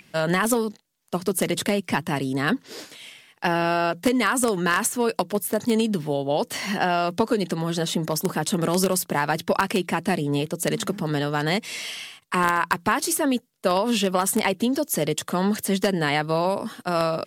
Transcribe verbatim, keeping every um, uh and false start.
Názov tohto cédečka je Katarína. Uh, ten názov má svoj opodstatnený dôvod. Uh, pokojne to môže našim poslucháčom rozrozprávať, po akej Kataríne je to cédečko pomenované. A, a páči sa mi to, že vlastne aj týmto cédečkom chceš dať najavo uh,